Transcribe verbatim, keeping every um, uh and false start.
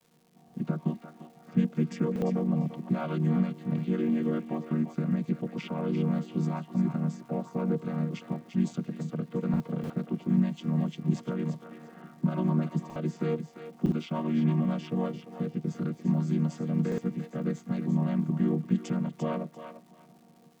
И tako, svi pričaju o globalnom otopljavaju, neki negiraju njegove posledice, neki pokušavaju da donesu zakoni da nas oslabe pre nego što visoke temperature naprave štetu koju nećemo moći da ispravimo. Naravno, neke stvari se udešavaju i mimo naše volje. Sjetite se recimo zima sedamdesetih, kada je sneg u novembru bio uobičajena pojava.